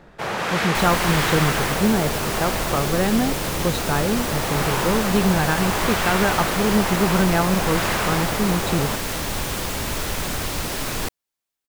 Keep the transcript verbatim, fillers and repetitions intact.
В началото на учебната година, ето така, по това време, баща ѝ на този дъл вдигна раница и каза: абсолютно ти забранява на ходиш това нещо на училище.